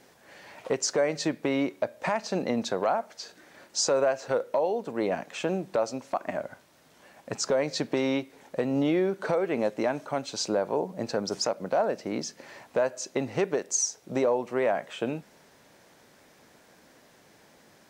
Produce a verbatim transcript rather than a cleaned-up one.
It's going to be a pattern interrupt so that her old reaction doesn't fire. It's going to be a new coding at the unconscious level in terms of submodalities that inhibits the old reaction